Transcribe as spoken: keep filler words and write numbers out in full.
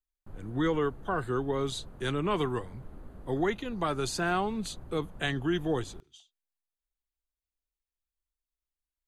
and Wheeler Parker was in another room, awakened by the sounds of angry voices.